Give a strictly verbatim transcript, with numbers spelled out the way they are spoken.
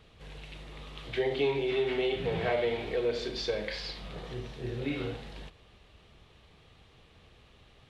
Drinking, eating meat, and having illicit sex. It's, it's legal.